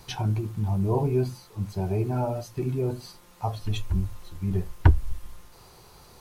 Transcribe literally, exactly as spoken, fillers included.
handelten Honorius und Serena Stilichos Absichten zuwider.